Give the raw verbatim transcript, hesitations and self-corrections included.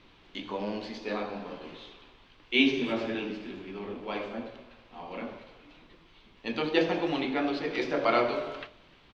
y con un sistema compromiso. Este va a ser el distribuidor Wi-Fi ahora. Entonces ya están comunicándose este aparato